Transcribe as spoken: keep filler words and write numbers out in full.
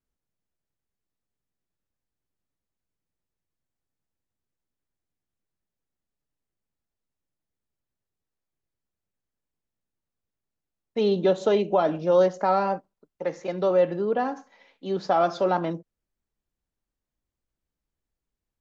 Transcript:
Sí, yo soy igual. Yo estaba creciendo verduras y usaba solamente